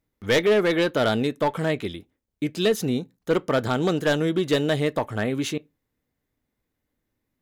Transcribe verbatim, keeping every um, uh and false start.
वेगळ्यावेगळ्या तरांनी तोखणाय केली. इतलेंच न्ही, तर प्रधानमंत्र्यानूयबी जेन्ना हे तोखणाये विशीं